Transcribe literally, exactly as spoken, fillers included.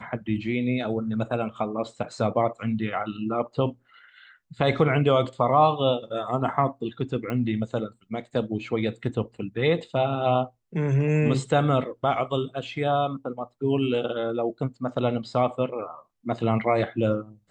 حد يجيني، او اني مثلا خلصت حسابات عندي على اللابتوب فيكون عندي وقت فراغ. آه، انا حاط الكتب عندي مثلا في المكتب وشوية كتب في البيت، مهم. فمستمر بعض الاشياء مثل ما تقول. آه، لو كنت مثلا مسافر، مثلا رايح